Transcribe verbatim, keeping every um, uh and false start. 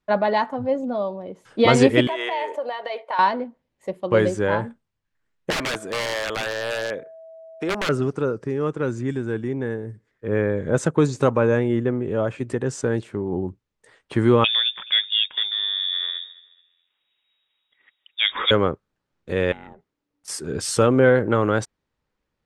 Trabalhar talvez não, mas. E Mas ali ele. fica perto, né, da Itália. Você falou da Pois é. Itália. É, mas é, ela é. Tem umas outras, tem outras ilhas ali, né? É, essa coisa de trabalhar em ilha me- eu acho interessante. Eu tive uma, chama, é, S- Summer, não, não é